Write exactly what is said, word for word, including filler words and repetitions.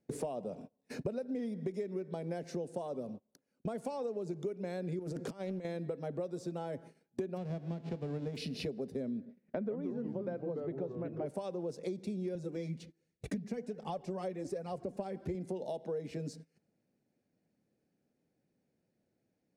father. But let me begin with my natural father. My father was a good man. He was a kind man, but my brothers and I did not have much of a relationship with him. And the, and reason, the reason for that was because when my father was eighteen years of age, he contracted arthritis, and after five painful operations,